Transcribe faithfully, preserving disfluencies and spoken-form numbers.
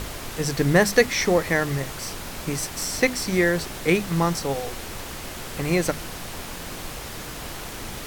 is a domestic short-hair mix. He's six years, eight months old, and he is a